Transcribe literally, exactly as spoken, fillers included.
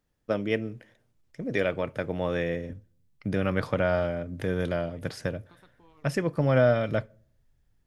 también, ¿qué metió la cuarta como de, de una mejora desde la tercera? Así pues como la, la-